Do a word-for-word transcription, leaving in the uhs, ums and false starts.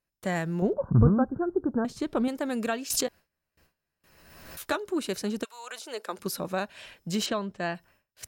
temu, mhm. bo dwa tysiące piętnaście, pamiętam jak graliście w kampusie, w sensie to były urodziny kampusowe, dziesiąte w